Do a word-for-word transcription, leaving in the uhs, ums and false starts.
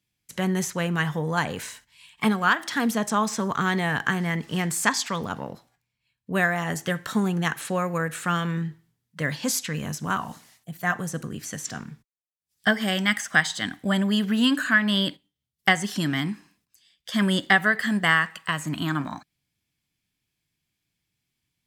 It's been this way my whole life. And a lot of times that's also on a on an ancestral level, whereas they're pulling that forward from their history as well, if that was a belief system. Okay, next question. When we reincarnate as a human, can we ever come back as an animal?